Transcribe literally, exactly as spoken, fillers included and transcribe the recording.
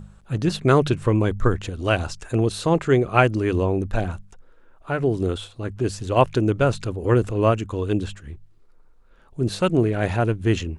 I dismounted from my perch at last, and was sauntering idly along the path. Idleness like this is often the best of ornithological industry. When suddenly I had a vision.